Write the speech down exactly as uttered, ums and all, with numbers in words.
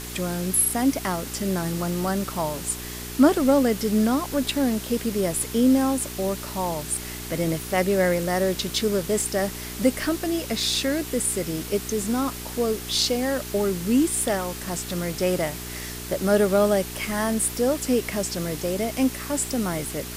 drones sent out to nine one one calls. Motorola did not return K P B S emails or calls, but in a February letter to Chula Vista, the company assured the city it does not, quote, share or resell customer data, but Motorola can still take customer data and customize it